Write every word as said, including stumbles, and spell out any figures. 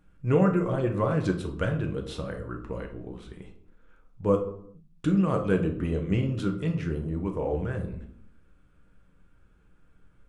"Nor do I advise its abandonment, sire," replied Wolsey. "But do not let it be a means of injuring you with all men."